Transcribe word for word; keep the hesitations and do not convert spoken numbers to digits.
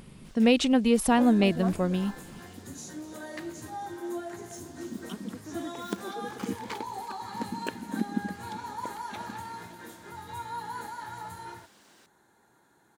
The matron of the asylum made them for me.